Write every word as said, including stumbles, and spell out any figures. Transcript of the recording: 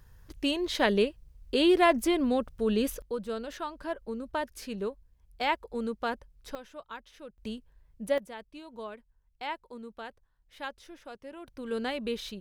তিন সালে এই রাজ্যের মোট পুলিশ ও জনসংখ্যার অনুপাত ছিল এক অনুপাত ছশো আটষট্টি, যা জাতীয় গড় এক অনুপাত সাতশো সতেরোর তুলনায় বেশি।